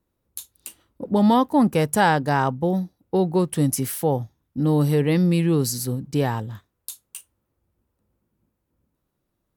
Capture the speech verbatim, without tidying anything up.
Okpomọkụ nke taa ga-abụ ogo twenty-four na ohere mmiri ozuzo dị ala.